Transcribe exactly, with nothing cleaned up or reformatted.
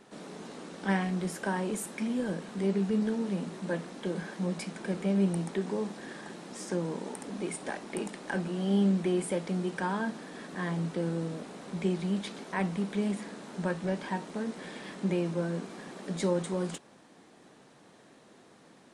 and the sky is clear, there will be no rain, but uh, wo chit kehte hain we need to go. So they started again, they sat in the car and uh, they reached at the place. But what happened, they were George was